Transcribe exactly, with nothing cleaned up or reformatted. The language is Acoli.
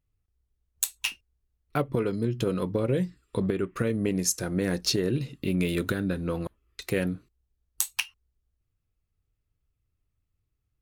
Apollo Milton Obote obedo Prime Minister me acel i nge Uganda nongo ken.